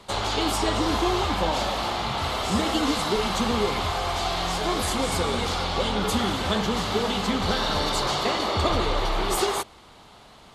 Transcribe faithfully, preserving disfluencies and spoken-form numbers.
is scheduled for one fall. Making his way to the ring, from Switzerland, weighing two hundred forty-two pounds, and total